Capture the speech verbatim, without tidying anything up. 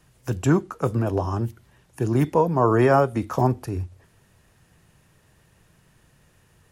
The Duke of Milan, Filippo Maria Visconti,